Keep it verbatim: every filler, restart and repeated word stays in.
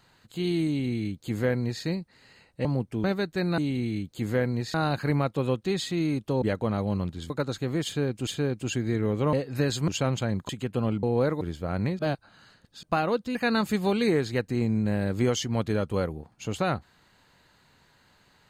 η κυβέρνηση ε, μου του εύεται να η κυβέρνηση να χρηματοδοτήσει το Ολυμπιακών Αγώνων της κατασκευής ε, τους, ε, του σιδηροδρόμου ε, δεσμεύει του Sunshine και τον Ολυμπιακό έργο της Βάνης, ε, παρότι είχαν αμφιβολίες για την ε, βιωσιμότητα του έργου. Σωστά.